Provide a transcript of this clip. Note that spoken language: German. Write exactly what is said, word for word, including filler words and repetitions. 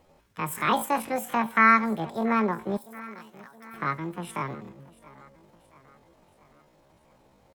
Das Reißverschlussverfahren wird immer noch nicht verstanden.